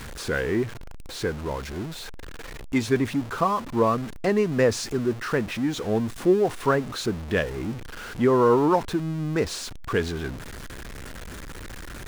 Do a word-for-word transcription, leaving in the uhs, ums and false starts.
say," said Rogers, "is that if you can't run any mess in the trenches on four francs a day, you're a rotten mess, President."